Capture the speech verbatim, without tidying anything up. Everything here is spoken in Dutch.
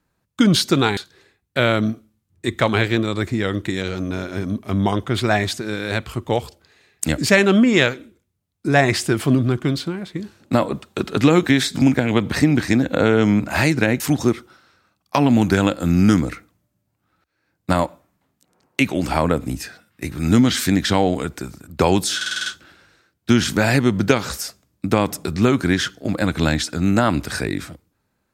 kunstenaars. Um, ik kan me herinneren dat ik hier een keer een, een, een mankenslijst uh, heb gekocht. Ja. Zijn er meer lijsten vernoemd naar kunstenaars hier? Nou, het, het, het leuke is, dan moet ik eigenlijk bij het begin beginnen. Um, Heidrijk vroeger alle modellen een nummer. Nou, ik onthoud dat niet. Ik, nummers vind ik zo het, het doods. Dus wij hebben bedacht dat het leuker is om elke lijst een naam te geven.